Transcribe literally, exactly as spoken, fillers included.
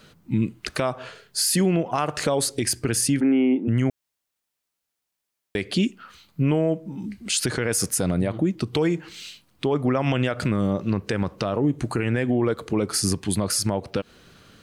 м- така силно артхаус, експресивни ню пеки, но ще се харесат се на някой. Та той, той е голям маняк на, на тема Таро и покрай него лека по лека се запознах с малко Таро.